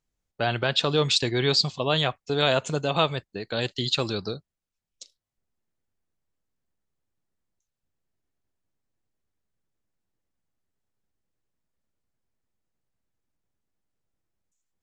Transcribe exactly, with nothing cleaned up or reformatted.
Yani ben çalıyorum işte görüyorsun falan yaptı ve hayatına devam etti. Gayet de iyi çalıyordu.